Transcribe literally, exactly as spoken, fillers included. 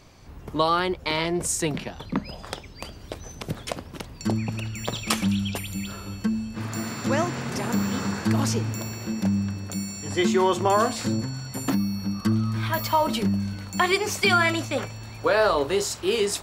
Line and sinker. Well done, we got him. Is this yours, Morris? I told you, I didn't steal anything. Well, this is